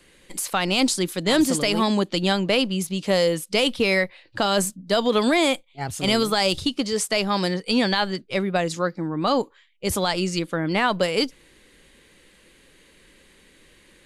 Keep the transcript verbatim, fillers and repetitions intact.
It's financially for them Absolutely. to stay home with the young babies because daycare costs double the rent. Absolutely. And it was like he could just stay home. And, and you know, now that everybody's working remote, it's a lot easier for him now. But it